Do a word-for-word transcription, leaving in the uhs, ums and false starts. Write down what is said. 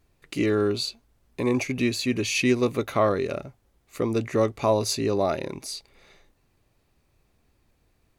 gears and introduce you to Sheila Vicaria from the Drug Policy Alliance.